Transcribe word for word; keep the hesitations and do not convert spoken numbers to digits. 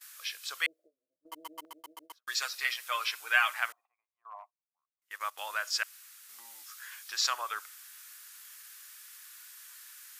fellowship. So basically, resuscitation fellowship without having to take a year off, give up all that, move to some other